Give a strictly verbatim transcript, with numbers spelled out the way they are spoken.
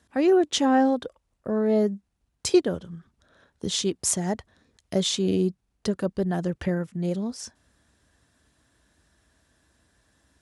"Are you a child or a teetotum?" the sheep said, as she took up another pair of needles.